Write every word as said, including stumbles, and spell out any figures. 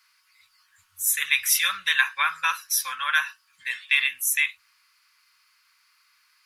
Selección de las bandas sonoras de Terence.